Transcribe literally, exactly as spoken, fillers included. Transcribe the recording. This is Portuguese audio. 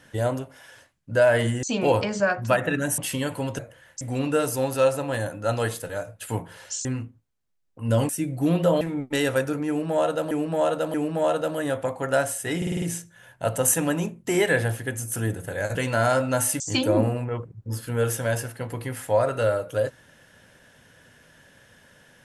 vendo. Daí, Sim, pô, vai exato. treinar tinha como tre- segunda às onze horas da manhã, da noite, tá ligado? Tipo, não segunda, onze e meia, vai dormir uma hora da manhã, uma hora da manhã, uma hora da manhã, pra acordar às seis, a tua semana inteira já fica destruída, tá ligado? Treinar na segunda. Sim, Então, meu, nos primeiros semestres eu fiquei um pouquinho fora da atlética.